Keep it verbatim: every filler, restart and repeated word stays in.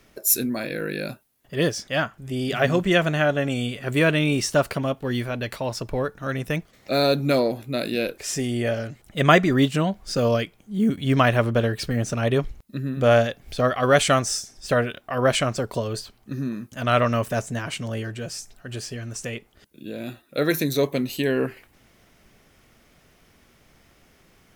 It's in my area. It is, yeah. The mm-hmm. I hope you haven't had any... Have you had any stuff come up where you've had to call support or anything? Uh, no, not yet. See, uh, it might be regional, so like you, you might have a better experience than I do. Mm-hmm. But so our, our restaurants started. Our restaurants are closed, mm-hmm. and I don't know if that's nationally or just or just here in the state. Yeah, everything's open here.